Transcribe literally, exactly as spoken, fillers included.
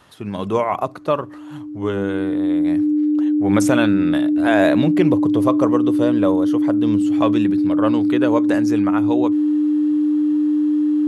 في الموضوع اكتر و ومثلا آه، ممكن بقى كنت بفكر برضو فاهم لو اشوف حد من صحابي اللي بيتمرنوا وكده وابدا انزل معاه هو